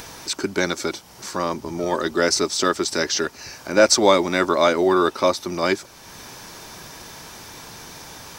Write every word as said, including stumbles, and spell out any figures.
this could benefit from a more aggressive surface texture, and that's why whenever I order a custom knife,